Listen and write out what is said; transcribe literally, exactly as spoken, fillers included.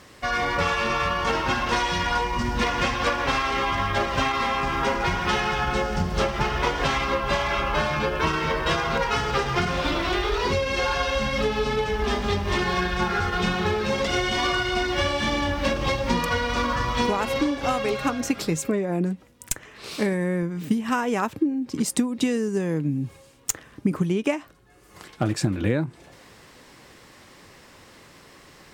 Velkommen til Klezmerhjørnet. Uh, vi har i aften i studiet uh, min kollega Alexander Lager